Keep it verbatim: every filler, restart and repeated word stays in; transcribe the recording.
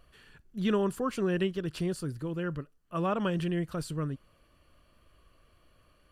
You know, unfortunately, I didn't get a chance to go there, but a lot of my engineering classes were on the